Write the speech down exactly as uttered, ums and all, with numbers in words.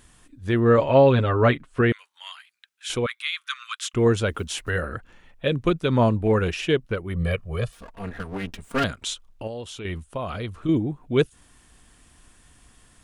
They were all in a right frame of mind, so I gave them what stores I could spare and put them on board a ship that we met with on her way to France, all save five who, with